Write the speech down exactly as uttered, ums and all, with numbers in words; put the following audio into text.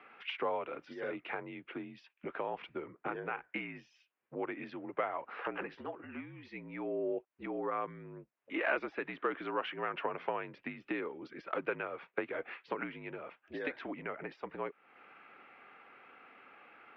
Strada to yeah. say, can you please look after them? And yeah. that is what it is all about. And it's not losing your, your um, yeah, as I said, these brokers are rushing around trying to find these deals. It's uh, the nerve. There you go. It's not losing your nerve. Yeah. Stick to what you know. And it's something I